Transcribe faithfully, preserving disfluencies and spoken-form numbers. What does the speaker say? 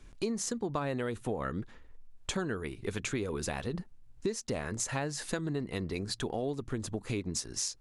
In simple binary form, ternary if a trio is added, this dance has feminine endings to all the principal cadences.